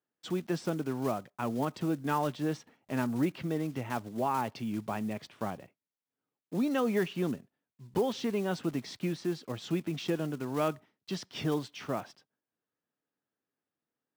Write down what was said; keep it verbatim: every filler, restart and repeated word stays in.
sweep this under the rug. I want to acknowledge this, and I'm recommitting to have why to you by next Friday. We know you're human. Bullshitting us with excuses or sweeping shit under the rug just kills trust.